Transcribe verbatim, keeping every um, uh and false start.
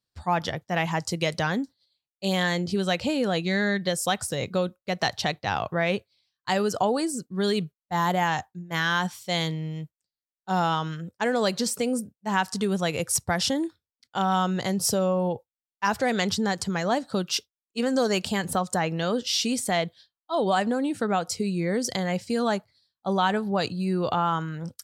project that I had to get done. And he was like, hey, like you're dyslexic, go get that checked out. Right. I was always really bad at math and um, I don't know, like just things that have to do with like expression. Um, and so after I mentioned that to my life coach, even though they can't self-diagnose, she said, oh, well, I've known you for about two years. And I feel like a lot of what you um,